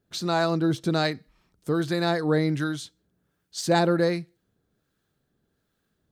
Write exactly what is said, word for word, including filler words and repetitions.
and Islanders tonight. Thursday night, Rangers. Saturday,